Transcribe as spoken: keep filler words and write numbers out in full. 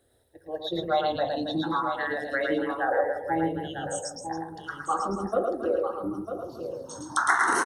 A collection of writing by ancient authors, writing about what we're finding in the Welcome to both of you. Welcome to both of you.